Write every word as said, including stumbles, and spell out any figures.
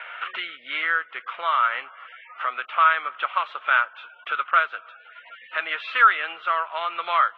fifty-year decline from the time of Jehoshaphat to the present, and the Assyrians are on the march.